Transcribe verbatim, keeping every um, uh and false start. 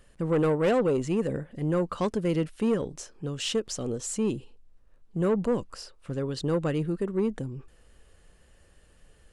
There were no railways either, and no cultivated fields, no ships on the sea. No books, for there was nobody who could read them.